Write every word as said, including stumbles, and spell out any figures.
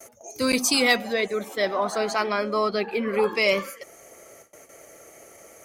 Dwyt ti heb ddweud wrthyf os oes angen ddod ag unrhyw beth?